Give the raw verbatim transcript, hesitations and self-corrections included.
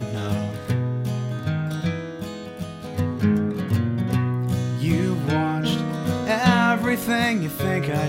know. You've watched everything you think I